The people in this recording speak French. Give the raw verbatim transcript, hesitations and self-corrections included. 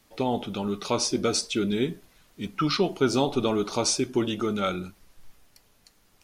importante dans le tracé bastionné, est toujours présente dans le tracé polygonal.